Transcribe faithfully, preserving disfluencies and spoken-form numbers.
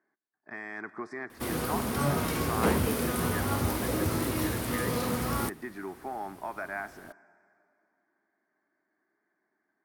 And of course, the N F T is not designed to get a digital form of that asset.